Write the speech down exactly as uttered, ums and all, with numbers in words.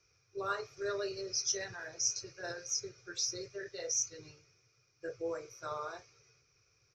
Life really is generous to those who pursue their destiny, the boy thought.